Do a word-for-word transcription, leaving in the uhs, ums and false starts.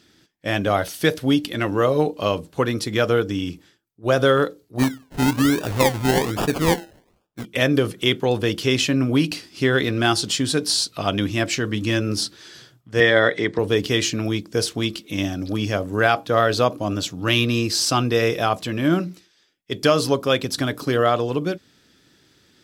and our fifth week in a row of putting together the weather week preview ahead here in Scituate. The end of April vacation week here in Massachusetts. Uh, New Hampshire begins their April vacation week this week, and we have wrapped ours up on this rainy Sunday afternoon. It does look like it's going to clear out a little bit.